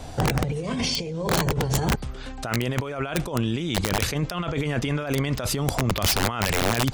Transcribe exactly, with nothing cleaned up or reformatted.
También he podido hablar con Lee, que regenta una pequeña tienda de alimentación junto a su madre. Me ha dicho